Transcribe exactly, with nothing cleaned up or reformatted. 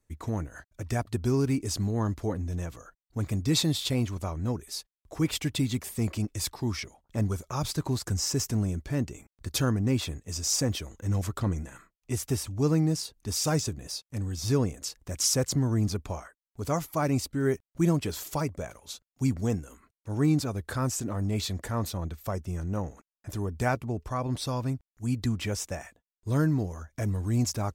Corner, adaptability is more important than ever. When conditions change without notice, quick strategic thinking is crucial, and with obstacles consistently impending, determination is essential in overcoming them. It's this willingness, decisiveness, and resilience that sets Marines apart. With our fighting spirit, we don't just fight battles, we win them. Marines are the constant our nation counts on to fight the unknown, and through adaptable problem solving, we do just that. Learn more at marines dot